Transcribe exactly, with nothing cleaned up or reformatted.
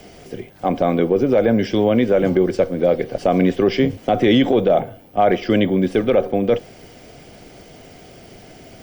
ამ თანამდებობაზე ძალიან მნიშვნელოვანი, ძალიან ბევრი საქმე გააკეთა სამინისტროში. ნათია იყო და არის ჩვენი გუნდის წევრი და რა თქმა უნდა